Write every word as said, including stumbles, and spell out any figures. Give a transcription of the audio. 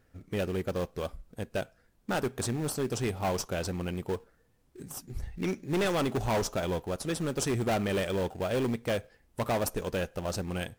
mitä tuli katsottua. Että mä tykkäsin, mun mielestä se oli tosi hauska ja semmonen niinku, nimenomaan niinku hauska elokuva. Et se oli semmonen tosi hyvä meille elokuva, ei ollut mikään vakavasti otettava semmonen